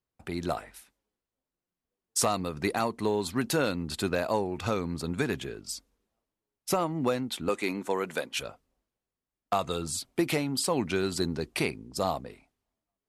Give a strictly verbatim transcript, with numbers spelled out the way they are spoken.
happy life. Some of the outlaws returned to their old homes and villages. Some went looking for adventure. Others became soldiers in the king's army.